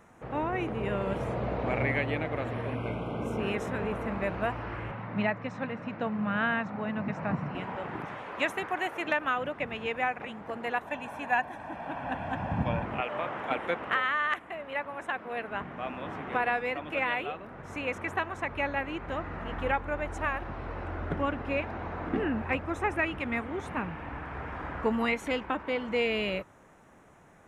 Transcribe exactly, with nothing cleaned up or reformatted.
¡Ay, Dios! Barriga llena, corazón contento. Sí, eso dicen, ¿verdad? Mirad qué solecito más bueno que está haciendo. Yo estoy por decirle a Mauro que me lleve al rincón de la felicidad. Al, al Pepco. Ah, mira cómo se acuerda. Vamos, si para ver qué hay. Sí, es que estamos aquí al ladito y quiero aprovechar porque hay cosas de ahí que me gustan, como es el papel de